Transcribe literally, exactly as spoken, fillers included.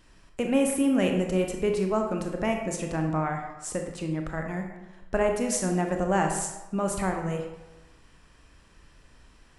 "It may seem late in the day to bid you welcome to the bank, Mister Dunbar," said the junior partner, "but I do so nevertheless, most heartily."